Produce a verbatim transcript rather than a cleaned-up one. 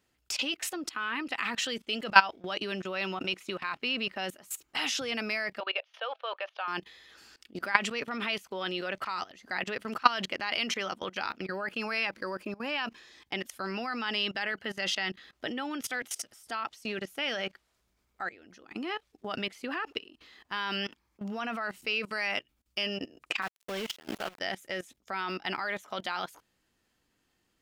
take some time to actually think about what you enjoy and what makes you happy, because especially in America, we get so focused on you graduate from high school and you go to college. You graduate from college, get that entry-level job, and you're working your way up, you're working your way up, and it's for more money, better position, but no one starts to, stops you to say, like, are you enjoying it? What makes you happy? Um, one of our favorite encapsulations of this is from an artist called Dallas